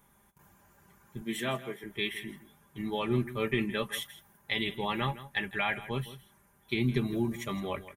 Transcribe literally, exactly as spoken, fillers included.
The bizarre presentation, involving thirteen ducks, an iguana, and a platypus, changed the mood somewhat.